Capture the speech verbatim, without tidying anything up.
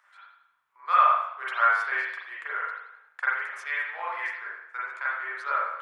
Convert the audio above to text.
Mirth, which I have stated to be good, can be conceived more easily than it can be observed.